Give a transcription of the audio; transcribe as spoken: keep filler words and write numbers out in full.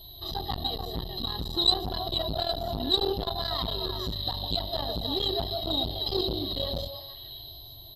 Cabeça, maçãs baquetas nunca mais. Baquetas Liverpool Indestrutível.